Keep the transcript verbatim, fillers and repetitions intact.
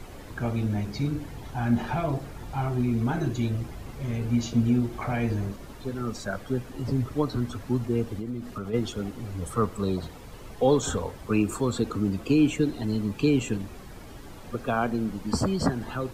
COVID nineteen, and how are we managing uh, this new crisis? General subject, it's important to put the epidemic prevention in the first place. Also, reinforce the communication and education regarding the disease and how